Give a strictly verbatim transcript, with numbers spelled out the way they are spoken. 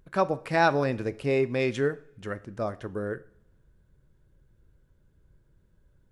A couple cattle into the cave, Major, directed Doctor Burt.